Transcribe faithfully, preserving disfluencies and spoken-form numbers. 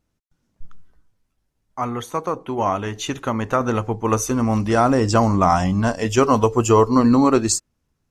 Allo stato attuale circa metà della popolazione mondiale è già online e giorno dopo giorno il numero di